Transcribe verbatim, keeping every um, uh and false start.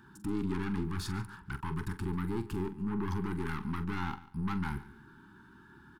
Iria rĩa Naivasha na kwambata kĩrĩma gĩkĩ mũndũ ahũthagĩra mathaa mana.